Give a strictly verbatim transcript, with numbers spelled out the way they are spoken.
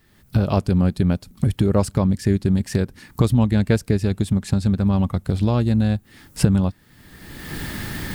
atomiytimet yhtyy raskaammiksi ytimiksi. Et kosmologian keskeisiä kysymyksiä on se, miten maailmankaikkeus laajenee, se millä